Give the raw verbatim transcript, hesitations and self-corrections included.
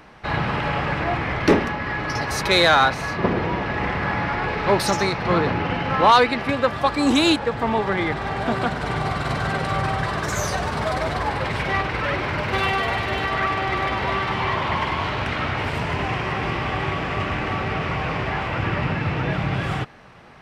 It's chaos. Oh, something exploded. Wow, you can feel the fucking heat from over here.